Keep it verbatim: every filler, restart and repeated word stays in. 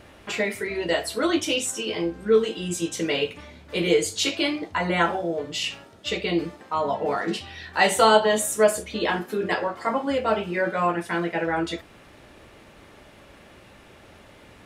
Tray for you that's really tasty and really easy to make. It is chicken à l'orange. Chicken a la orange. I saw this recipe on Food Network probably about a year ago, and I finally got around to